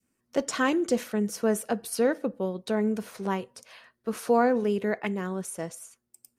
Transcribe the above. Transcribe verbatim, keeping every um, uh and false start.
The time difference was observable during the flight, before later analysis.